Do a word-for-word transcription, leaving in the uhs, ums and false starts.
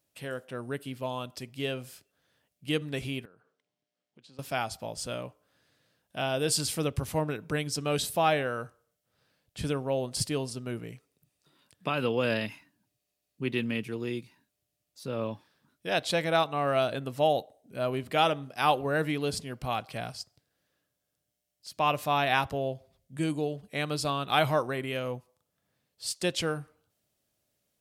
character, Ricky Vaughn, to give give him the heater, which is a fastball. So uh, this is for the performer that brings the most fire to their role and steals the movie. By the way, we did Major League, so yeah, check it out in our uh, in the vault. Uh, we've got them out wherever you listen to your podcast: Spotify, Apple, Google, Amazon, iHeartRadio, Stitcher.